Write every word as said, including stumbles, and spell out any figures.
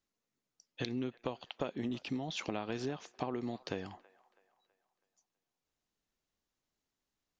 Elle ne porte pas uniquement sur la réserve parlementaire.